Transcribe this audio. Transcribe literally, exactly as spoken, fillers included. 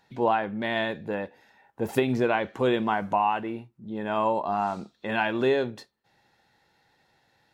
people I've met, the the things that I put in my body, you know, um, and I lived